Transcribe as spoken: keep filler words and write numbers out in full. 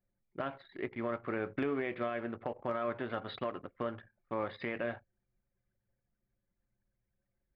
That's if you want to put a Blu-ray drive in the popcorn. Now it does have a slot at the front for a SATA.